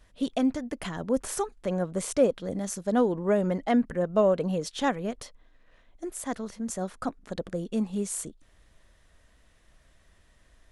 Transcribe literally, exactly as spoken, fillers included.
He entered the cab with something of the stateliness of an old Roman emperor boarding his chariot, and settled himself comfortably in his seat.